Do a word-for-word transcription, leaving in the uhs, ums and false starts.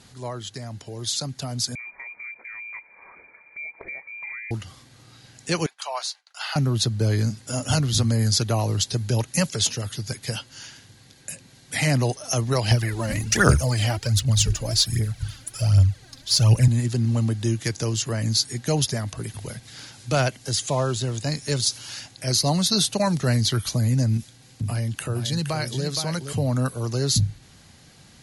large downpours, sometimes in it would cost hundreds of billions, uh, hundreds of millions of dollars to build infrastructure that could handle a real heavy rain. Sure. It only happens once or twice a year. Um, so, and even when we do get those rains, it goes down pretty quick. But as far as everything, as, as long as the storm drains are clean, and I encourage I anybody encourage that lives anybody on a live- corner or lives